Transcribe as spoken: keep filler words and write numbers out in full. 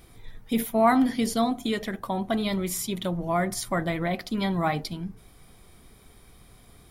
He formed his own theatre company and received awards for directing and writing.